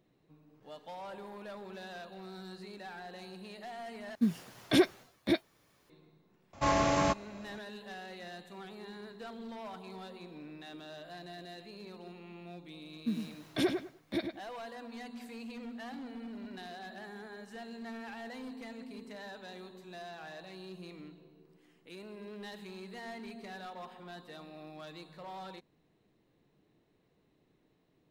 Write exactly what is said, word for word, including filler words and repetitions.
وقالوا لولا أنزل عليه آية إنما الآيات عند الله وإنما أنا نذير مبين أولم يكفهم أنا أنزلنا عليك الكتاب يتلى عليهم إن في ذلك لرحمة وذكرى